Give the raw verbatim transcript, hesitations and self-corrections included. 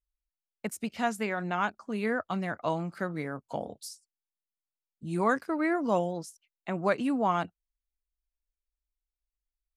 It's because they are not clear on their own career goals. Your career goals and what you want